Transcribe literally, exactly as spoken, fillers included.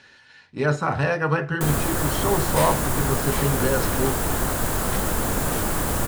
E essa regra vai permitir que o seu software que você tem investe pouco